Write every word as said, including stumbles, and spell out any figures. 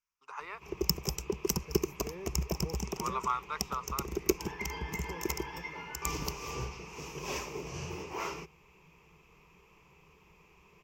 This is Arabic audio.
ده حقيقة؟ ولا ما عندكش أسعار؟